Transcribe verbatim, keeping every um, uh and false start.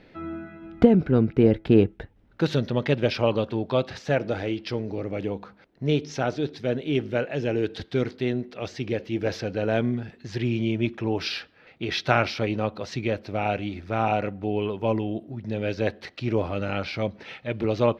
Templomtérkép. Köszöntöm a kedves hallgatókat, Szerdahelyi Csongor vagyok. négyszázötven évvel ezelőtt történt a szigeti veszedelem, Zrínyi Miklós és társainak a szigetvári várból való úgynevezett kirohanása. Ebből az